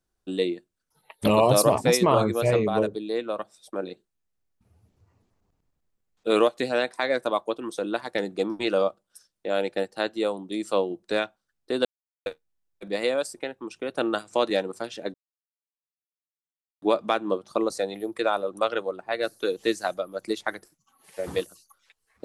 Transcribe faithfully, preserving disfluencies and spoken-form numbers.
اسماعيليه. فكنت اه، اروح اسمع فايد اسمع عن واجي مثلا فايد بقى على برضه. بالليل اروح في اسماعيليه. رحت هناك حاجه تبع القوات المسلحه، كانت جميله بقى. يعني كانت هاديه ونظيفه وبتاع. تقدر هي بس كانت مشكلتها انها فاضيه، يعني ما فيهاش اجواء. بعد ما بتخلص يعني اليوم كده على المغرب ولا حاجه ت- تزهق بقى، ما تلاقيش حاجه تعملها.